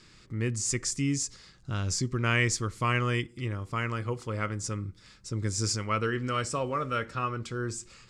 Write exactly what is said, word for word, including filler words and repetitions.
mid sixties. Uh, super nice. We're finally, you know, finally, hopefully having some some consistent weather. Even though I saw one of the commenters